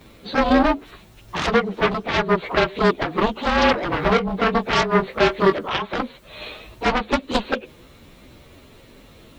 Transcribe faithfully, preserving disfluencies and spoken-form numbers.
So units, one hundred thirty thousand square feet of retail and one hundred thirty thousand square feet of office. There were fifty-six